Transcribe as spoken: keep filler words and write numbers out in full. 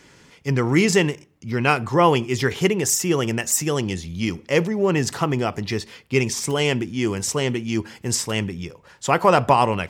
And the reason you're not growing is you're hitting a ceiling, and that ceiling is you. Everyone is coming up and just getting slammed at you and slammed at you and slammed at you. So I call that bottleneck.